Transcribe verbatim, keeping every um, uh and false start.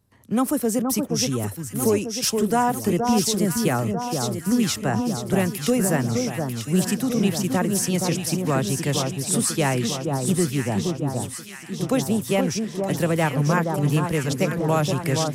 Não foi fazer psicologia, foi estudar terapia existencial no I S P A durante dois anos, o Instituto Universitário de Ciências Psicológicas, Sociais e da Vida. Depois de vinte anos a trabalhar no marketing de empresas tecnológicas